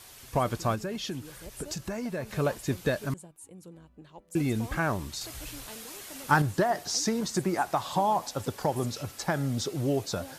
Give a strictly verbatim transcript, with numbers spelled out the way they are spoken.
privatisation, but today their collective debt is a billion pounds. And debt seems to be at the heart of the problems of Thames Water.